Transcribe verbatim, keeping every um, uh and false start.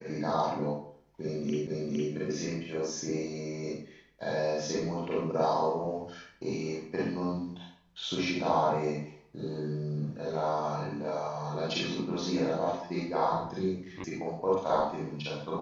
allenarlo. Quindi, quindi per esempio se eh, sei molto bravo e per non suscitare ehm, la, la, la gelosia da parte degli altri, ti comportati in un certo